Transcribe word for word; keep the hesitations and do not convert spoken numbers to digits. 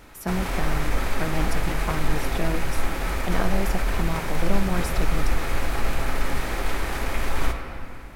Some of them are meant to be found as jokes, and others have come off a little more stigmatized.